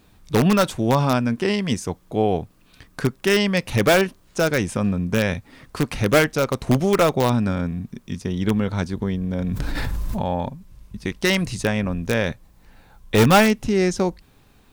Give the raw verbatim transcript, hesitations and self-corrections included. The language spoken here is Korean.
너무나 좋아하는 게임이 있었고 그 게임의 개발자가 있었는데 그 개발자가 도부라고 하는 이제 이름을 가지고 있는 어 이제 게임 디자이너인데 엠아이티에서